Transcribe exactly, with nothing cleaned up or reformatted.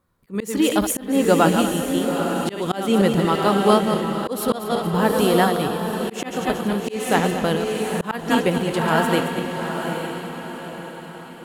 مصری افسر نے گواہی دی تھی جب غازی میں دھماکہ ہوا اس وقت بھارتی علاقے وشاکھاپٹنم کے ساحل پر بھارتی بحری جہاز دیکھتے